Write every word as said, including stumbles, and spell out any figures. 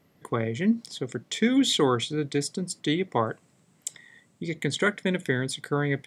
equation. So for two sources a distance d apart, you get constructive interference occurring at